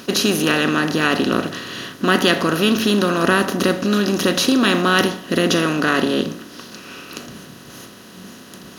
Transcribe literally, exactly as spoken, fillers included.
specifice ale maghiarilor, Matia Corvin fiind onorat drept unul dintre cei mai mari regi ai Ungariei.